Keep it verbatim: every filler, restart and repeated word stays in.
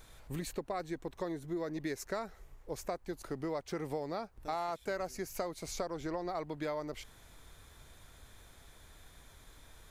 W listopadzie pod koniec była niebieska, ostatnio była czerwona, a teraz jest cały czas szaro-zielona albo biała na przykład.